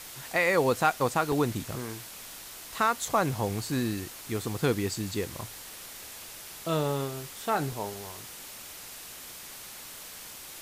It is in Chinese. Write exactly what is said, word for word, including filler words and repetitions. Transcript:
哎、欸、哎，我插我插个问题啊，嗯，他窜红是有什么特别事件吗？呃，窜红哦，